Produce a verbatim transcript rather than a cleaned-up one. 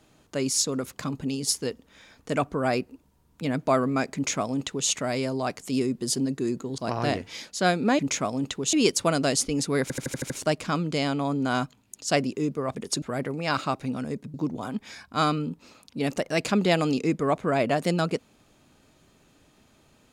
these sort of companies that, that operate, you know, by remote control into Australia, like the Ubers and the Googles, like oh, that. Yeah. So maybe control into Australia. Maybe it's one of those things where if, if they come down on the, say, the Uber operator, and we are harping on Uber, good one, um, you know, if they, they come down on the Uber operator, then they'll get